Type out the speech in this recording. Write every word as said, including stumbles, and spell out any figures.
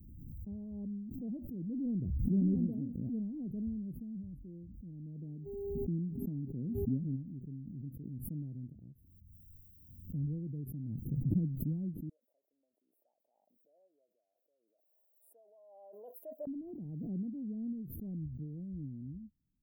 Um, well, hopefully, maybe one day. Yeah, maybe one day. Yeah. You know, like anyone listening who wants to, you know, mailbag theme song to us, yeah. you know, you can, you can certainly send that in to us. And where would they send that to? I drag you at typing monkeys dot com. There you go. There you go. So, uh, let's jump in the mailbag. Uh, number one is from Brain.